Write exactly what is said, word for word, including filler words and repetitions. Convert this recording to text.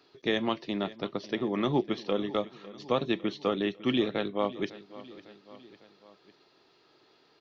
Raske eemalt hinnata, kas tegu on õhupüstooliga, stardipüstooli, tulirelva või